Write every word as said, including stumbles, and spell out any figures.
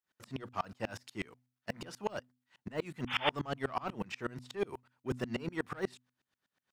in your podcast queue. And guess what? Now you can call them on your auto insurance too with the Name Your Price